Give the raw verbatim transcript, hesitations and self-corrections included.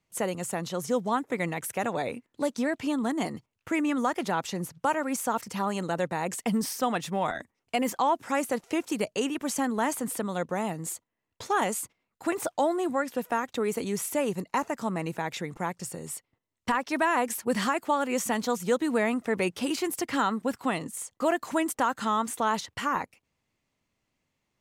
Setting essentials you'll want for your next getaway, like European linen, premium luggage options, buttery soft Italian leather bags, and so much more. And is all priced at fifty to eighty percent less than similar brands. Plus, Quince only works with factories that use safe and ethical manufacturing practices. Pack your bags with high-quality essentials you'll be wearing for vacations to come with Quince. Go to quince.com slash pack